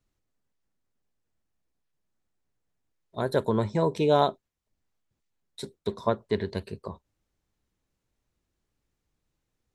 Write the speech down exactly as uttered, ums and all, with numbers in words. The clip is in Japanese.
あ、じゃあこの表記がちょっと変わってるだけか。